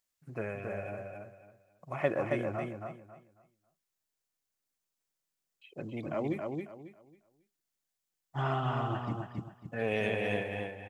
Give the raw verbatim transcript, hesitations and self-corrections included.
ده واحد قديم ها، مش قديم قوي. آه. آه.